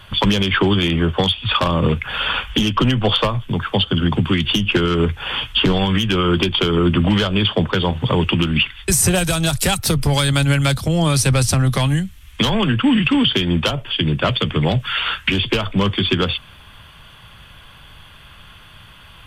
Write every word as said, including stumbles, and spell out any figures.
on sent bien les choses et je pense qu'il sera, euh, il est connu pour ça. Donc je pense que tous les groupes politiques euh, qui ont envie de, d'être, de gouverner seront présents autour de lui. C'est la dernière carte pour Emmanuel Macron, Sébastien Lecornu ? Non, du tout, du tout. C'est une étape, c'est une étape simplement. J'espère que moi que Sébastien